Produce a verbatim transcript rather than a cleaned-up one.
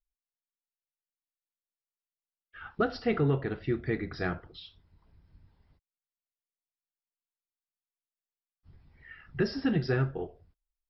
Let's take a look at a few pig examples. This is an example